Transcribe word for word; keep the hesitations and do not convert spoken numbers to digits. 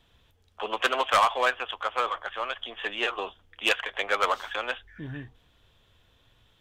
pues no tenemos trabajo, váyanse a su casa de vacaciones, quince días, los días que tengas de vacaciones. Uh-huh.